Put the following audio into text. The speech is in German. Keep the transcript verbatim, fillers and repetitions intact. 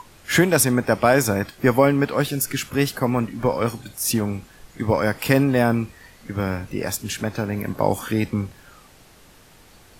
Schön, dass ihr mit dabei seid. Wir wollen mit euch ins Gespräch kommen und über eure Beziehung, über euer Kennenlernen, über die ersten Schmetterlinge im Bauch reden